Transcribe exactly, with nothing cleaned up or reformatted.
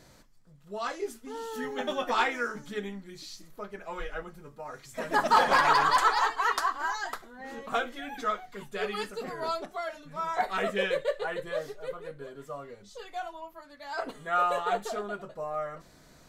Why is the human fighter getting this fucking... Oh, wait, I went to the bar because Daddy... I'm getting drunk because Daddy disappeared. You went to the wrong part of the bar. I did. I did. I fucking did. It's all good. Should have got a little further down. No, I'm chilling at the bar.